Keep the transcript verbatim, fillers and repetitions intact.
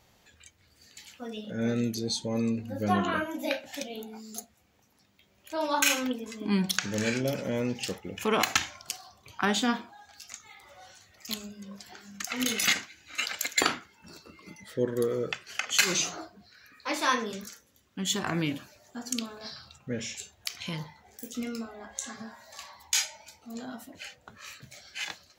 And this one vanilla. Mm. Vanilla and chocolate. For Aisha. For uh, شوش. Aisha Amir. Aisha Amir. ماشي. حلو. اثنين مرات. ولا أفضل.